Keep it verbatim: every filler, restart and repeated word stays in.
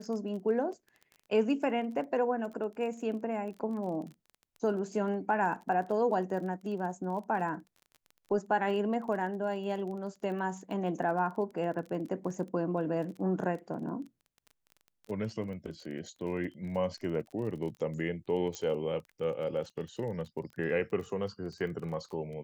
esos vínculos. Es diferente, pero bueno, creo que siempre hay como solución para, para todo o alternativas, ¿no? Para, pues para ir mejorando ahí algunos temas en el trabajo que de repente pues se pueden volver un reto, ¿no? Honestamente sí, estoy más que de acuerdo. También todo se adapta a las personas, porque hay personas que se sienten más cómodas